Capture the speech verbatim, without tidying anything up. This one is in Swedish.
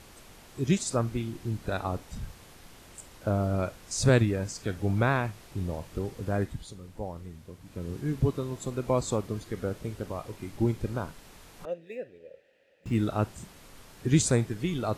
Ryssland vill inte att uh, Sverige ska gå med i NATO, och det här är typ som en varning. De skickar någon ubåt eller något sånt. Det är bara så att de ska börja tänka bara, okej, okay, gå inte med. Anledningen till att Ryssland inte vill att